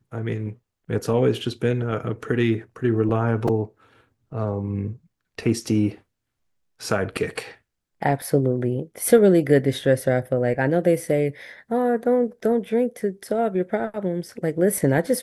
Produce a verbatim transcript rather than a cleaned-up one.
I mean, it's always just been a, a pretty pretty reliable, um, tasty sidekick. Absolutely. It's a really good distressor, I feel like. I know they say, oh, don't don't drink to solve your problems. Like, listen, I just